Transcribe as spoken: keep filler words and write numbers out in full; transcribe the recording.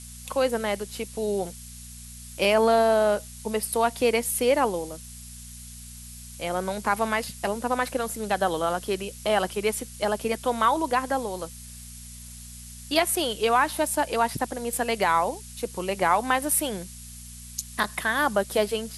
coisa, né? Do tipo, ela começou a querer ser a Lola. Ela não tava mais, ela não tava mais querendo se vingar da Lola. Ela queria, ela queria se, ela queria tomar o lugar da Lola. E assim, eu acho essa, eu acho essa premissa legal, tipo, legal, mas assim, acaba que a gente